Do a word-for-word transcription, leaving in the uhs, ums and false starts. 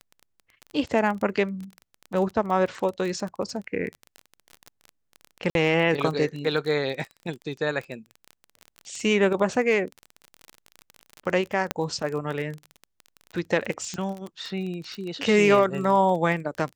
Instagram, porque me gusta más ver fotos y esas cosas que, que leer ¿Qué es lo que, qué contenido. es lo que el Twitter de la gente? Sí, lo que pasa que por ahí cada cosa que uno lee en Twitter X, No, sí, sí, eso que sí. digo, El, el- no, bueno,